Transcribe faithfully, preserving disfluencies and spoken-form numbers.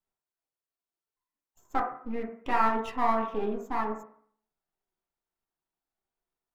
十月芥菜起勢